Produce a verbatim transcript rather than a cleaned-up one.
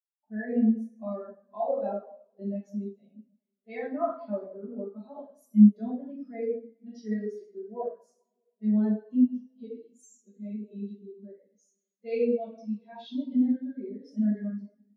Aquarians are all about the next new thing. They are not, however, workaholics and don't really crave materialistic rewards. They want to think hippies, okay, the age of the Aquarius. They want to be passionate in their careers and are drawn to